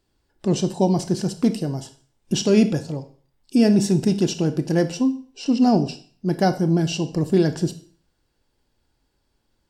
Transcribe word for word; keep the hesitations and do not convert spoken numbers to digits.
Προσευχόμαστε στα σπίτια μας, στο ύπαιθρο ή αν οι συνθήκες το επιτρέψουν, στους ναούς, με κάθε μέσο προφύλαξης.